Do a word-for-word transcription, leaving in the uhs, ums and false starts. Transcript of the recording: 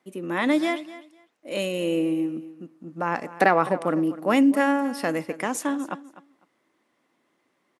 community manager, eh, va- trabajo por mi cuenta, o sea, desde casa.